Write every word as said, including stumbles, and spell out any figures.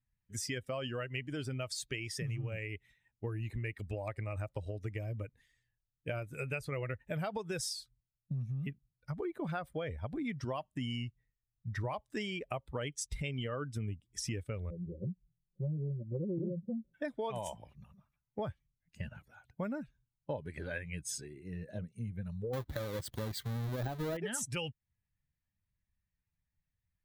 The C F L, you're right. Maybe there's enough space anyway mm-hmm. where you can make a block and not have to hold the guy. But yeah, that's what I wonder. And how about this? Mm-hmm. It, how about you go halfway? How about you drop the drop the uprights ten yards in the C F L end zone? Yeah, well, oh, no, no. What? I can't have that. Why not? Oh, because I think it's uh, I mean, even a more perilous place than we have it right it's now. It's still